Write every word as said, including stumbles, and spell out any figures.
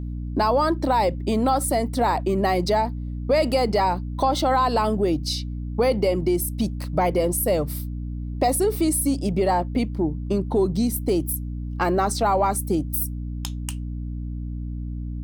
na one tribe in north central in Naija wey get their cultural language wey dem dey speak by themselves. Person fit see Ibira people in Kogi State and Nasarawa State.